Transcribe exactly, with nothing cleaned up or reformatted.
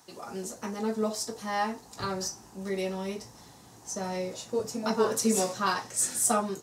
ones, and then I've lost a pair and I was really annoyed, so she bought two more I packs. bought two more packs. Some